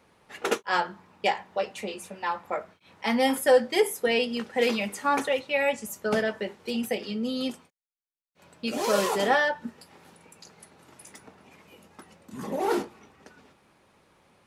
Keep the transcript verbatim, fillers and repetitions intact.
Um, yeah, white trays from Nowcorp. And then so this way you put in your Toms right here, just fill it up with things that you need. You close it up.